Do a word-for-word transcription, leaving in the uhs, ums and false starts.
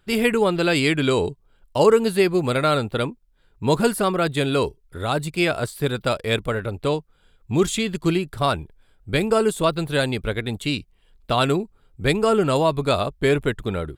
పదిహేడు వందల ఏడులో ఔరంగజేబు మరణానంతరం, మొఘల్ సామ్రాజ్యంలో రాజకీయ అస్థిరత ఏర్పడటంతో ముర్షిద్ కులీ ఖాన్ బెంగాలు స్వాతంత్ర్యాన్ని ప్రకటించి, తాను బెంగాలు నవాబుగా పేరు పెట్టుకున్నాడు.